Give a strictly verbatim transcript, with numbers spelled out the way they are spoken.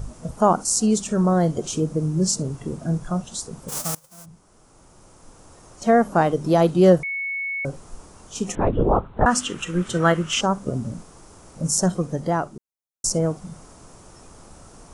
A thought seized her mind that she had been listening to it unconsciously for some time. Terrified at the idea of she tried to walk faster to reach a lighted shop window, and settled the doubt which assailed her.